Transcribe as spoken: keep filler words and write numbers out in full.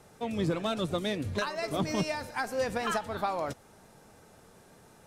Son mis hermanos también. Alex Díaz, a su defensa, por favor.